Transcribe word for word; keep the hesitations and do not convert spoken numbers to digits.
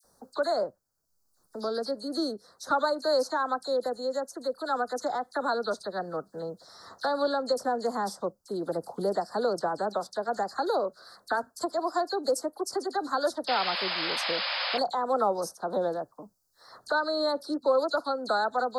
করে বললো যে দিদি সবাই তো এসে আমাকে এটা দিয়ে যাচ্ছে, দেখুন আমার কাছে একটা ভালো দশ টাকার নোট নেই। তো আমি বললাম, দেখলাম যে হ্যাঁ সত্যি, মানে খুলে দেখালো, যা যা দশ টাকা দেখালো তার থেকে হয়তো বেছে কুচ্ছে যেটা ভালো সেটা আমাকে দিয়েছে, মানে এমন অবস্থা ভেবে দেখো। তো আমি কি করবো, তখন দয়া পড়া